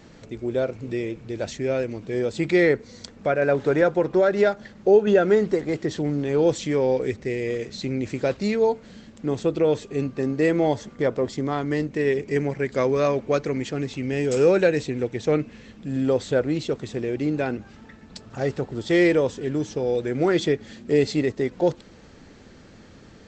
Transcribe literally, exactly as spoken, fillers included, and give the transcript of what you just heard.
particular de, de la ciudad de Montevideo. Así que para la autoridad portuaria, obviamente que este es un negocio este, significativo. Nosotros entendemos que aproximadamente hemos recaudado cuatro millones y medio de dólares en lo que son los servicios que se le brindan a estos cruceros, el uso de muelle, es decir, este costo